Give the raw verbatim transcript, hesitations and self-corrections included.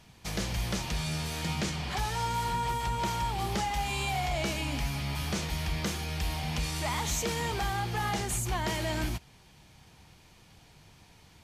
Flash you my brightest smile.